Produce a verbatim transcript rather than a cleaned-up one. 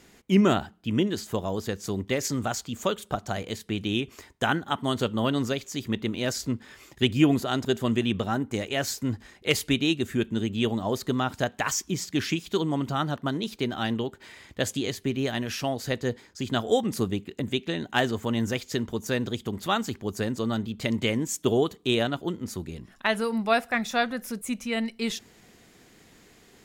immer die Mindestvoraussetzung dessen, was die Volkspartei S P D dann ab neunzehnhundertneunundsechzig mit dem ersten Regierungsantritt von Willy Brandt, der ersten S P D-geführten Regierung, ausgemacht hat. Das ist Geschichte und momentan hat man nicht den Eindruck, dass die S P D eine Chance hätte, sich nach oben zu entwickeln, also von den sechzehn Prozent Richtung zwanzig Prozent, sondern die Tendenz droht eher nach unten zu gehen. Also um Wolfgang Schäuble zu zitieren, ist